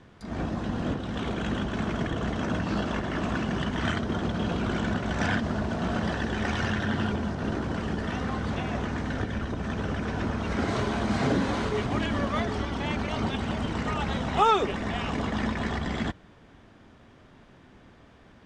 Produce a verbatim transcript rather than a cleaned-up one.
Move!